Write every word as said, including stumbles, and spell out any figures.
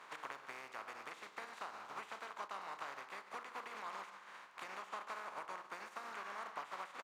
করে পেয়ে যাবেন বেশি পেনশন। ভবিষ্যতের কথা মাথায় রেখে কোটি কোটি মানুষ কেন্দ্র সরকারের অটল পেনশন যোজনার পাশাপাশি